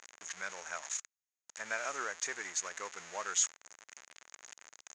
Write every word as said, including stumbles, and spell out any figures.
mental health, and that other activities like open water